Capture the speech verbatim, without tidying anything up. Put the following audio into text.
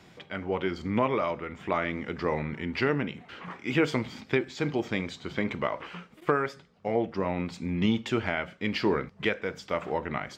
and what is not allowed when flying a drone in Germany. Here's some th simple things to think about. First, all drones need to have insurance. Get that stuff organized.